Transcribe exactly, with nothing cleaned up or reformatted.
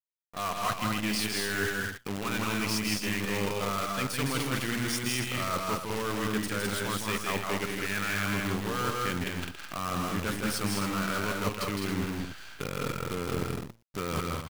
uh, Hockey Media Sphere, the one and only Steve Dangle. Uh, thanks so much for doing this, Steve. Uh, before we get started, I just want to say how big a fan I am of your work, and um, you're definitely someone that I look up to in the, the, the